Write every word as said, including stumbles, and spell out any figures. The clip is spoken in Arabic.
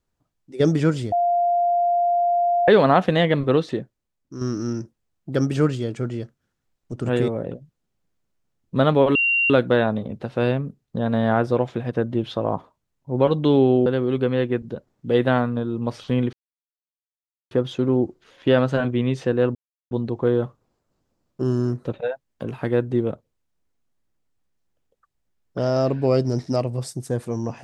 دي جنب جورجيا. ايوه انا عارف ان هي جنب روسيا. امم جنب جورجيا جورجيا وتركيا. ايوه ايوه. ما انا بقول لك بقى، يعني انت فاهم، يعني عايز اروح في الحتت دي بصراحه. وبرضه اللي بيقولوا جميله جدا بعيدا عن المصريين اللي فيها، بيقولوا فيها مثلا فينيسيا اللي هي البندقيه. امم انت فاهم الحاجات دي بقى. يا رب وعدنا نعرف بس نسافر ونروح